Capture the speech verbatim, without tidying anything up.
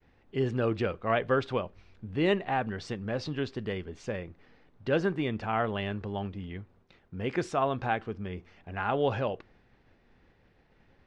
is no joke. All right, verse twelve. Then Abner sent messengers to David, saying, doesn't the entire land belong to you? Make a solemn pact with me, and I will help